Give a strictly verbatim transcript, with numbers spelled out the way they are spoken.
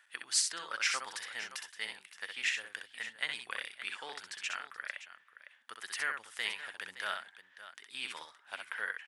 It was still a trouble to him to think that he should have been in any way beholden to John Gray. But the terrible thing had been done. The evil had occurred.